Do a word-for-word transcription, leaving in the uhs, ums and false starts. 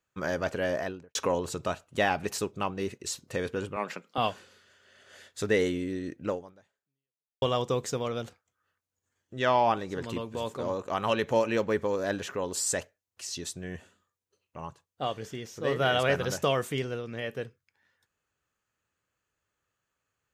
äh, vad heter det, Elder Scrolls och ett jävligt stort namn i tv-spelsbranschen. Ja. Så det är ju lovande. Fallout också var det väl? Ja, han ligger som väl typ bakom. Han håller på, jobbar ju på Elder Scrolls sex just nu. Bland annat. Ja, precis. Och där, vad heter det? Starfield eller vad det heter.